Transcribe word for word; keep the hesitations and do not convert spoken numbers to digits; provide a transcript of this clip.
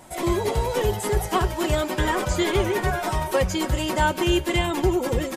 Ui, să-ți fac voia-mi place, fă ce vrei, dar bei prea mult.